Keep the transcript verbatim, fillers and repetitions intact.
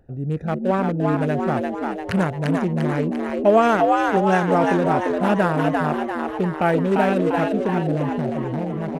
ดีไหมครับว่ามันมีแมลงสาบขนาดนั้นจริงไหมเพราะว่าโรงแรมเราเป็นระดับห้าดาวนะครับเป็นไปไม่ได้เลยครับที่จะมีแมลงสาบอยู่ในห้องพัก